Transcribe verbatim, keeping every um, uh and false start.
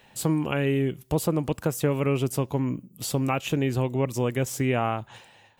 Som aj v poslednom podcaste hovoril, že celkom som nadšený z Hogwarts Legacy a